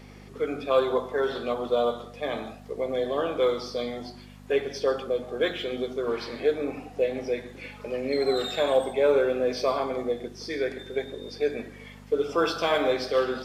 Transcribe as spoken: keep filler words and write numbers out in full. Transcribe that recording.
couldn't tell you what pairs of numbers add up to ten. But when they learned those things, they could start to make predictions. If there were some hidden things, they, and they knew there were ten altogether, and they saw how many they could see, they could predict what was hidden. For the first time, they started